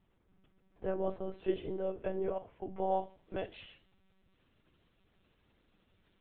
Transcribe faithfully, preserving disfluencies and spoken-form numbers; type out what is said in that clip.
There was a switch in the venue of football match.